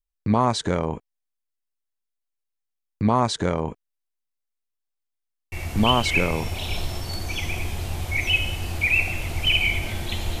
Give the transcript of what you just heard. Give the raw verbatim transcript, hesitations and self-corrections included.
Moscow, Moscow, Moscow.